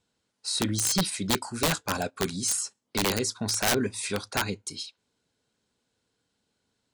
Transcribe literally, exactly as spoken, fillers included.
Celui-ci fut découvert par la police et les responsables furent arrêtés.